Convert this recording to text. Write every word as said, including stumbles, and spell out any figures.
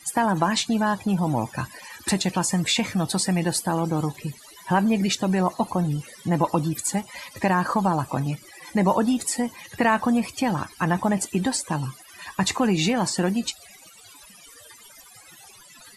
Stala vášnivá knihomolka. Přečetla jsem všechno, co se mi dostalo do ruky. Hlavně, když to bylo o koních, nebo o dívce, která chovala koně, nebo o dívce, která koně chtěla a nakonec i dostala, ačkoliv žila s rodiči.